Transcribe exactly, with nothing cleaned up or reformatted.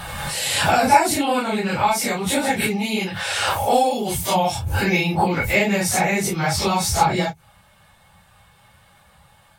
Täysin luonnollinen asia, mutta jotenkin niin outo niin kuin ennen sitä ensimmäistä lasta. Ja